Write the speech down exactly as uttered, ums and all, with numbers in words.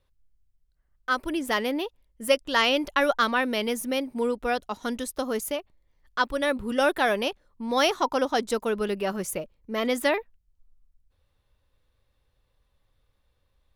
আপুনি জানেনে যে ক্লায়েণ্ট আৰু আমাৰ মেনেজমেণ্ট মোৰ ওপৰত অসন্তুষ্ট হৈছে? আপোনাৰ ভুলৰ কাৰণে ময়েই সকলো সহ্য কৰিবলগীয়া হৈছে। মেনেজাৰ